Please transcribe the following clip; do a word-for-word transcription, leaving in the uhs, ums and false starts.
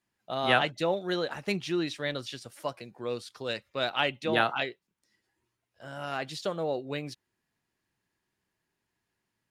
Uh, yeah. I don't really. I think Julius Randle is just a fucking gross click, but I don't. Yeah. I uh, I just don't know what wings.